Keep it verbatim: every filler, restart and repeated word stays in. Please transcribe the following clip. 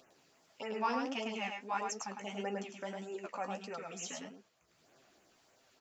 and one can have one's contentment differently according to your mission.